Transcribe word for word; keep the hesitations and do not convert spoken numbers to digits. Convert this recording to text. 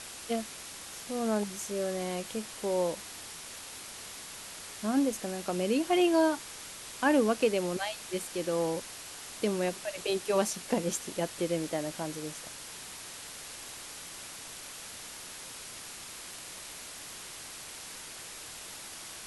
いや、そうなんですよね。結構、なんですか、なんかメリハリがあるわけでもないんですけど、でもやっぱり勉強はしっかりしてやってるみたいな感じでした。